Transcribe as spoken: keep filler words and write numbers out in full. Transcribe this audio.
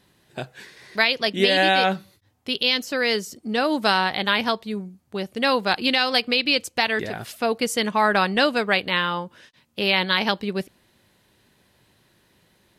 Right? Like yeah. maybe the, the answer is Nova and I help you with Nova. You know, like maybe it's better yeah. to focus in hard on Nova right now and I help you with